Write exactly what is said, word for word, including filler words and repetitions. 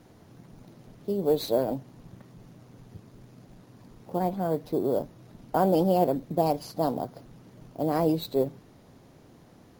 he was uh, quite hard to, uh, I mean, he had a bad stomach, and I used to